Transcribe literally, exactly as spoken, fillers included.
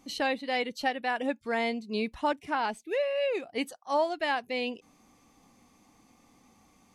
the show today to chat about her brand new podcast. Woo! It's all about being